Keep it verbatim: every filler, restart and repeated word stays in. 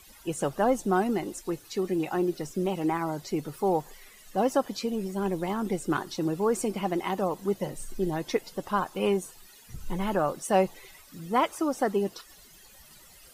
yourself. Those moments with children you only just met an hour or two before, those opportunities aren't around as much, and we've always seemed to have an adult with us. You know, a trip to the park, there's an adult. So that's also the